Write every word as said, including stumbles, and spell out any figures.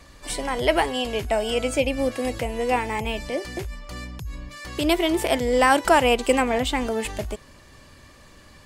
പക്ഷെ നല്ല ഭംഗിയുണ്ട് കേട്ടോ ഈ ഒരു ചെടി പൂത്ത് നിൽക്കുന്നത് കാണാനായിട്ട്. പിന്നെ ഫ്രണ്ട്സ് എല്ലാവർക്കും അറിയായിരിക്കും നമ്മളുടെ ശംഖുപുഷ്പത്തിൽ